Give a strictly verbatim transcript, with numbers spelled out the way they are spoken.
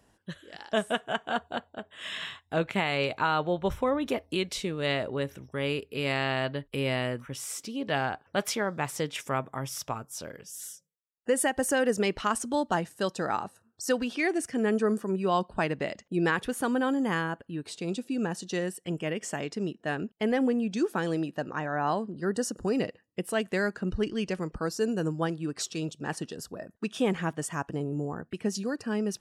Yes. Okay. Uh, well, before we get into it with Ray, Ann, and Christina, let's hear a message from our sponsors. This episode is made possible by Filter Off. So we hear this conundrum from you all quite a bit. You match with someone on an app, you exchange a few messages and get excited to meet them. And then when you do finally meet them I R L, you're disappointed. It's like they're a completely different person than the one you exchanged messages with. We can't have this happen anymore because your time is